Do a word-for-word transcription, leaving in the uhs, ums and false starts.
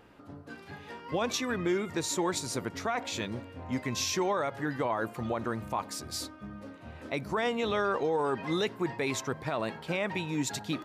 Once you remove the sources of attraction, you can shore up your yard from wandering foxes. A granular or liquid-based repellent can be used to keep